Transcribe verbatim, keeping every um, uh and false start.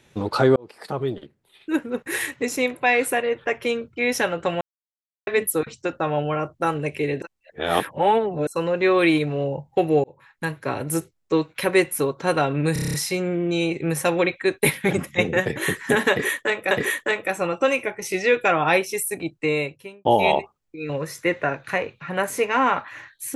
の会話を聞くために。で、心配された研究者の友達キャベツを一玉もらったんだけれど、いや、おその料理もほぼなんかずっとキャベツをただ無心にむさぼり食ってるみたいな。なんか、なんかそのとにかくシジュウカラを愛しすぎて研究をしてた話が